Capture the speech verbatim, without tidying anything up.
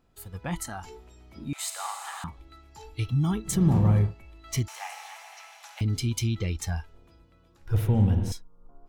for the better. You start now. Ignite tomorrow, today. N T T Data. Performance